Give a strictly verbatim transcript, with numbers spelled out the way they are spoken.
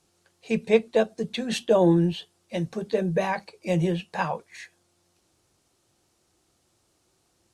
He picked up the two stones and put them back in his pouch.